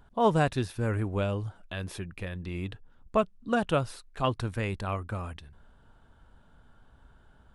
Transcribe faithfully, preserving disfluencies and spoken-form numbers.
"All that is very well," answered Candide, "but let us cultivate our garden."